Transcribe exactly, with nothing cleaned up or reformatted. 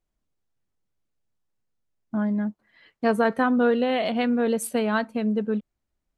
Aynen. Ya zaten böyle hem böyle seyahat hem de böyle